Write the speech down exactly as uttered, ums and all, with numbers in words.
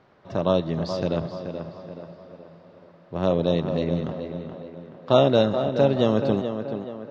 تراجم السلف وهؤلاء الأئمة. قال ترجمة